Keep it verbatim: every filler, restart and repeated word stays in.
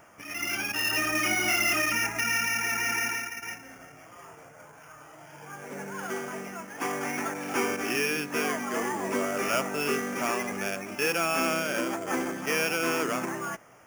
Years ago I left this town, and did I ever get around?